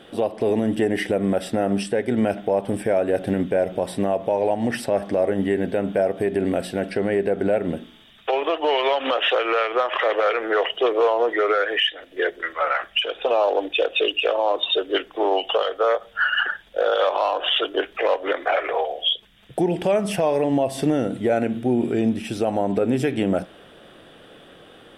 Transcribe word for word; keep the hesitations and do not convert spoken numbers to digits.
Azatlığının genişlənməsinə, müstəqil mətbuatın fəaliyyətinin bərpasına, bağlanmış saytların yenidən bərpa edilməsinə kömək edə bilərmi? Orada qoyulan məsələlərdən xəbərim yoxdur və ona görə heç nə deyə bilmərəm. Çətin ağlım keçir ki, hansısa bir qurultayda e, hansısa bir problem həll olsun. Qurultayın çağırılmasını, yəni bu indiki zamanda necə qiymət?